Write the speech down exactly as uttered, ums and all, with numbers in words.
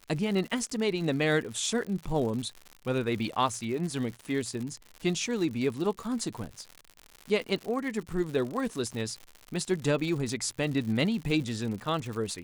Again, in estimating the merit of certain poems, whether they be Ossian's or Macpherson's, can surely be of little consequence. Yet, in order to prove their worthlessness, Mister W has expended many pages in the controversy,